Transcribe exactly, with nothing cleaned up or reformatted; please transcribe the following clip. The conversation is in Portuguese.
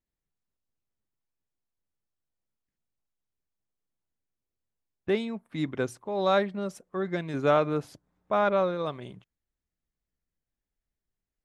Tenho fibras colágenas organizadas paralelamente.